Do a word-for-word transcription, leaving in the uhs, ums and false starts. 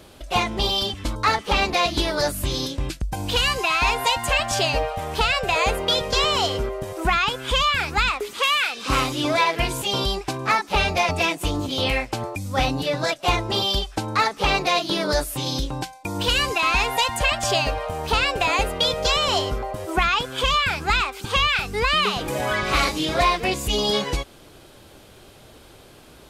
At me, a panda you will see. Pandas, attention! Pandas, begin! Right hand, left hand. Have you ever seen a panda dancing here? When you look at me, a panda you will see. Pandas, attention! Pandas, begin! Right hand, left hand, legs. Have you ever seen